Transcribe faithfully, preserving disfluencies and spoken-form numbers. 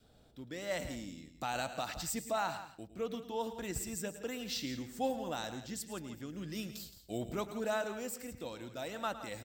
B R. Para participar, o produtor precisa preencher o formulário disponível no link ou procurar o escritório da Emater